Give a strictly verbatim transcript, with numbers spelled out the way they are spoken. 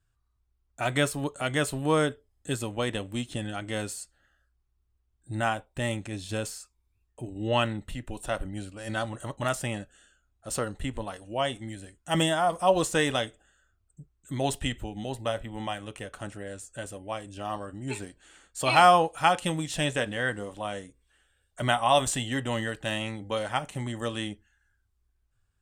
I guess I guess what is a way that we can, I guess, not think is just one people type of music. And I'm, when I'm saying a certain people, like white music, I mean, I I would say like most people, most black people might look at country as, as a white genre of music. So yeah. how how can we change that narrative? Like, I mean, obviously you're doing your thing, but how can we really